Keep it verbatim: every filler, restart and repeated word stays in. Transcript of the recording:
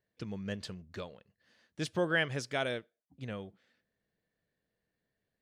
the momentum going. This program has got to, you know,